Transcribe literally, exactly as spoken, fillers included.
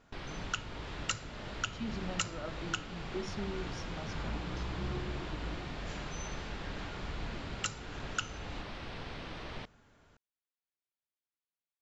She's a member of the Ibisu's Muscat.